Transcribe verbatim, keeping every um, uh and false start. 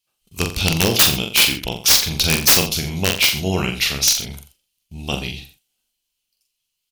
The penultimate shoebox contains something much more interesting: money.